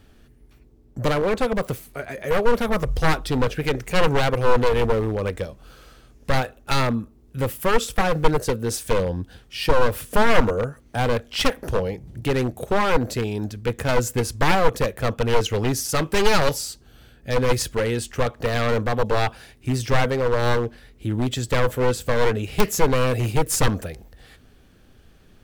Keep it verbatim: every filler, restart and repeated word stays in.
But I want to talk about the. I don't want to talk about the plot too much. We can kind of rabbit hole into anywhere we want to go. But um, the first five minutes of this film show a farmer at a checkpoint getting quarantined because this biotech company has released something else, and they spray his truck down and blah blah blah. He's driving along. He reaches down for his phone and he hits an ant. He hits something.